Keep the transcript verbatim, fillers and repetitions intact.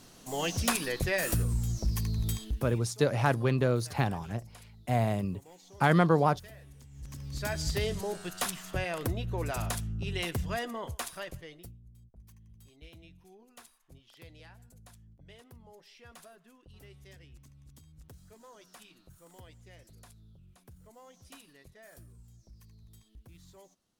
But it was still, it had Windows ten on it. And I remember watching. Ça c'est mon petit frère Nicolas. Il est vraiment très fini. Il n'est ni cool, ni génial. Même mon chien Badou, il est terrible. Comment est-il? Comment est-elle? Comment est-il? Est-elle? Ils sont